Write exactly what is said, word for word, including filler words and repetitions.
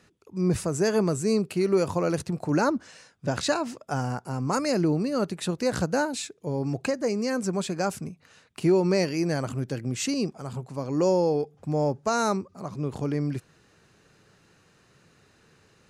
מפזר רמזים, כאילו יכול ללכת עם כולם, ועכשיו, המאמי הלאומי או התקשורתי החדש, או מוקד העניין זה משה גפני, כי הוא אומר, הנה, אנחנו יותר גמישים, אנחנו כבר לא כמו פעם, אנחנו יכולים...